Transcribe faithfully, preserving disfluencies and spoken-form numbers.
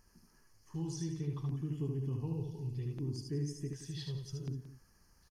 Fahren Sie den Computer wieder hoch, um den U S B-Stick sicher zu